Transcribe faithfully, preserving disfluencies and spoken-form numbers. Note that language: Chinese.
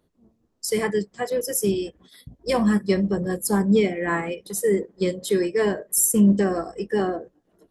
所以他的他就自己用他原本的专业来，就是研究一个新的一个